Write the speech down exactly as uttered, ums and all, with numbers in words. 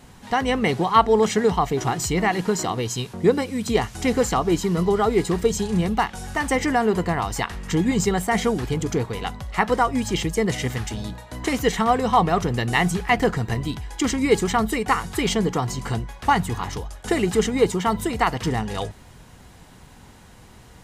当年美国阿波罗十六号飞船携带了一颗小卫星，原本预计啊，这颗小卫星能够绕月球飞行一年半，但在热量流的干扰下，只运行了三十五天就坠毁了，还不到预计时间的十分之一。这次嫦娥六号瞄准的南极埃特肯盆地，就是月球上最大最深的撞击坑。换句话说，这里就是月球上最大的质量流。